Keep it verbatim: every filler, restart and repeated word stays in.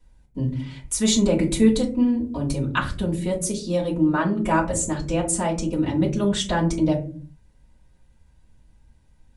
Zwischen der Getöteten und dem achtundvierzigjährigen Mann gab es nach derzeitigem Ermittlungsstand in der